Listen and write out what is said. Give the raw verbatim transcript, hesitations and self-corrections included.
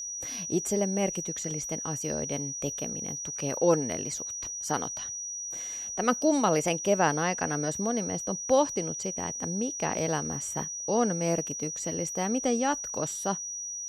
Itselle merkityksellisten asioiden tekeminen tukee onnellisuutta, sanotaan. Tämän kummallisen kevään aikana myös moni meistä on pohtinut sitä, että mikä elämässä on merkityksellistä ja miten jatkossa